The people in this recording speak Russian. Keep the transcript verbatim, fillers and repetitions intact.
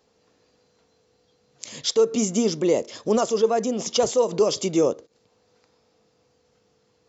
что пиздишь блядь, у нас уже в одиннадцать часов дождь идет.